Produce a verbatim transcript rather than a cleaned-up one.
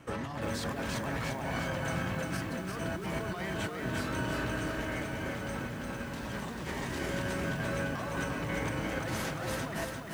Ronaldo scratches my car. This is not good for my insurance.